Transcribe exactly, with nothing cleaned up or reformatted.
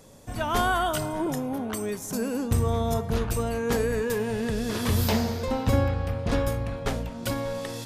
जाऊं इस आग पर।